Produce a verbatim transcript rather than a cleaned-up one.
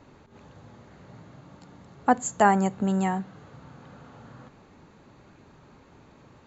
отстань от меня